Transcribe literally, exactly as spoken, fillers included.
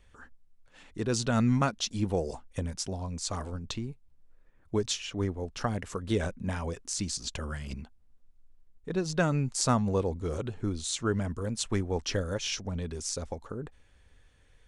It has done much evil in its long sovereignty, which we will try to forget now it ceases to reign. It has done some little good, whose remembrance we will cherish when it is sepulchred.